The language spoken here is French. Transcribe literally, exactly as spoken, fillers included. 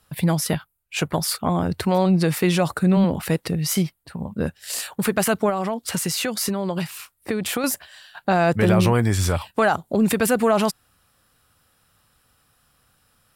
financière, je pense. Hein. Tout le monde fait genre que non, en fait, euh, si. Tout le monde, euh, on fait pas ça pour l'argent, ça c'est sûr, sinon on aurait fait autre chose. Euh, Mais l'argent une... est nécessaire. Voilà, on ne fait pas ça pour l'argent.